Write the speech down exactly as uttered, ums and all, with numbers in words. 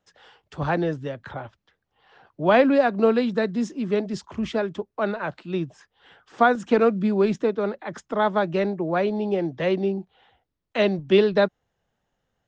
to harness their craft. While we acknowledge that this event is crucial to honor athletes, funds cannot be wasted on extravagant wining and dining and build up